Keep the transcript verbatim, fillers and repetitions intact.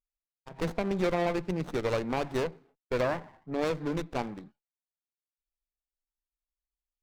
Aquesta millora en la definició de la imatge, però, no és l'únic canvi.